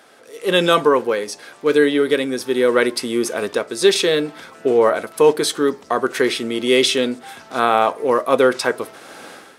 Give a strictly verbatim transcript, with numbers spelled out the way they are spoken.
in a number of ways. Whether you are getting this video ready to use at a deposition or at a focus group, arbitration mediation, uh, or other type of